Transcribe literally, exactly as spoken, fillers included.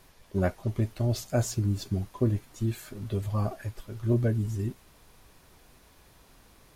La compétence assainissement collectif devra être globalisée.